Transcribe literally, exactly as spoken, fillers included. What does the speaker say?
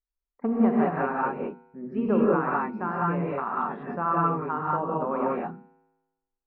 聽日係假期，唔知道大嶼山嘅下長沙會唔會多唔多人？